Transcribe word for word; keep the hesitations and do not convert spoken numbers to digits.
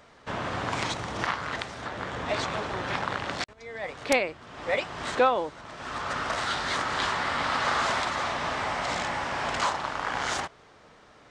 Ice cream. When you're ready. Okay. Ready? Go.